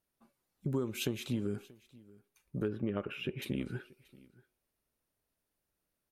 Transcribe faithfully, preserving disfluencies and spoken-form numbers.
I byłem szczęśliwy, bez miary szczęśliwy.